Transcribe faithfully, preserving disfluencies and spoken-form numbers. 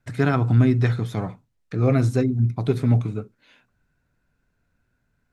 افتكرها بكون ميت ضحك بصراحه، اللي هو انا ازاي اتحطيت في الموقف ده.